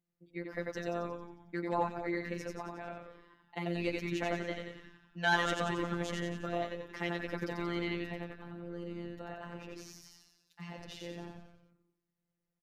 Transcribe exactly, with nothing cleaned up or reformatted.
your crypto, your guac, or your queso guaco, and you get three tries in it. Not a joint promotion, but kind of crypto related, kind of unrelated, but I just, I had to share that.